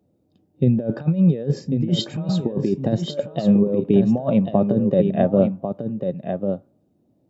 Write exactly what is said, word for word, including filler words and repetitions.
In the coming years, this trust will be tested and will be more important than ever.